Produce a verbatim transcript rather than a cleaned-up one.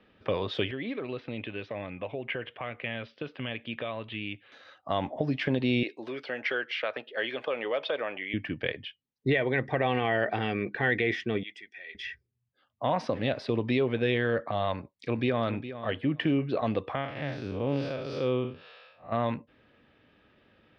So you're either listening to this on the Whole Church Podcast, Systematic Ecology, um, Holy Trinity, Lutheran Church. I think, are you going to put it on your website or on your YouTube page? Yeah, we're going to put it on our um, congregational YouTube page. Awesome. Yeah. So it'll be over there. Um, it'll be on, it'll be on our YouTubes, on the podcast. Um,